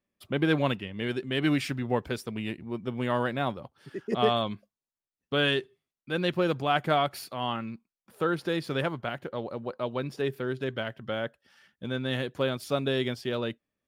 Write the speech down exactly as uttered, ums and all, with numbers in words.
Maybe they won a game. Maybe they, maybe we should be more pissed than we than we are right now, though. Um, but then they play the Blackhawks on Thursday, so they have a back to a, a Wednesday, Thursday back to back, and then they play on Sunday against the L A